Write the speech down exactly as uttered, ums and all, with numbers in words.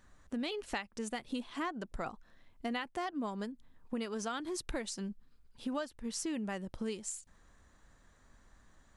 The main fact is that he had the pearl, and at that moment, when it was on his person, he was pursued by the police.